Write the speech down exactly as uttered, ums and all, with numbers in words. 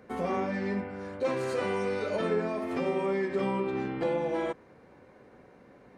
fein, doch soll euer Freud und Bord